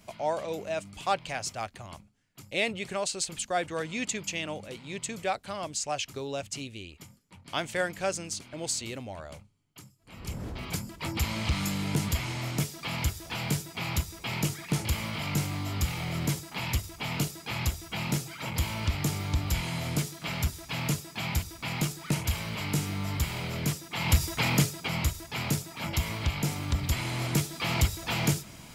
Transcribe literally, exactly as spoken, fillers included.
R O F podcast dot com. And you can also subscribe to our YouTube channel at youtube dot com slash go left T V. I'm Farron Cousins, and we'll see you tomorrow.